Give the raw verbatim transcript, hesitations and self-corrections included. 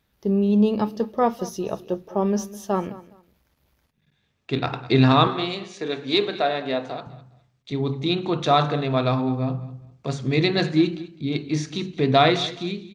The meaning of the prophecy of the promised son. कि इल्हाम में सिर्फ ये बताया गया था कि वो तीन को चार करने वाला होगा, बस मेरे नज़दीक ये इसकी पैदाइश की